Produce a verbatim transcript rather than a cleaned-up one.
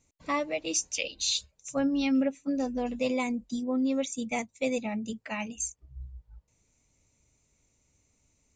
Albert Streicher fue miembro fundador de la antigua Universidad Federal de Gales.